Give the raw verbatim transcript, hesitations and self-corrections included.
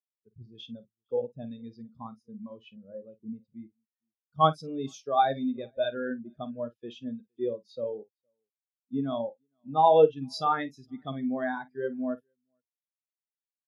the position of goaltending is in constant motion, right? Like we need to be constantly striving to get better and become more efficient in the field. So, you know, knowledge and science is becoming more accurate, more